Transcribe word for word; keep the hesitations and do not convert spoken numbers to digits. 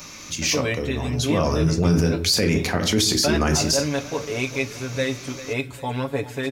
G-Shock as well, and one of the salient characteristics of the nineties.